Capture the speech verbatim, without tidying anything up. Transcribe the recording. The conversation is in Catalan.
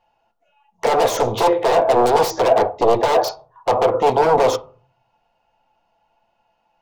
Cada subjecte administra activitats a partir d'un dels